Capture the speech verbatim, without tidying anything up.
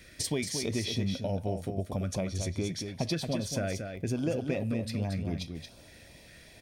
This week's edition of All Football Commentators Are Geeks, I just want to say there's a little bit of naughty language